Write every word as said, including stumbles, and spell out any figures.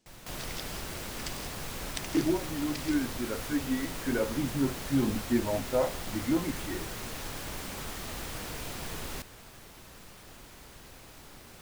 Les voix mélodieuses de la feuillée que la brise nocturne éventa les glorifièrent.